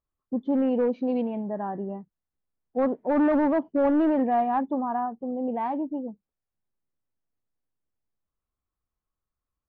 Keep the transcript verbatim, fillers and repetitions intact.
कुछ नहीं, रोशनी भी नहीं अंदर आ रही है। और और लोगों का फोन नहीं मिल रहा है यार। तुम्हारा, तुमने मिलाया किसी को?